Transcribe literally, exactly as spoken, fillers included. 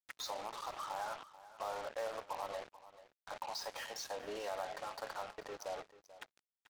son autre frère, Paul L. Branlet, a consacré sa vie à la cartographie des Alpes.